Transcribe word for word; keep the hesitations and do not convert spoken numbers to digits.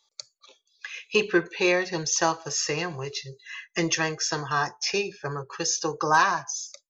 He prepared himself a sandwich and, and drank some hot tea from a crystal glass.